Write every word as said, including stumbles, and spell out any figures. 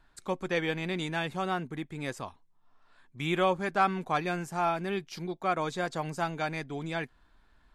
스코프 대변인은 이날 현안 브리핑에서 미러 회담 관련 사안을 중국과 러시아 정상 간에 논의할